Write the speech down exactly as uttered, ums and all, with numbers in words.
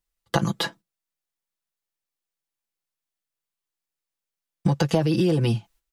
Mutta kävi ilmi,